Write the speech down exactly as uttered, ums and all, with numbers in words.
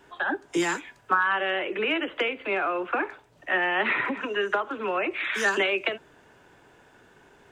Ja. Maar uh, ik leer er steeds meer over. Uh, dus dat is mooi. Ja. Nee, ik ken...